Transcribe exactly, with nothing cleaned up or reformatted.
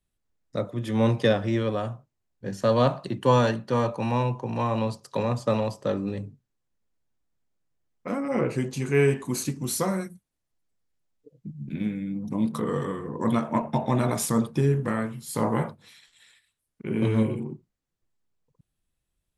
La Coupe du Monde qui arrive là. Mais ça va? Et toi, et toi, comment, comment, annonce, comment s'annonce ta journée? Ah, je dirais qu'aussi pour ça. Hmm, Donc, euh, on a, on, on a la santé, bah, ça va. Mhm. Euh,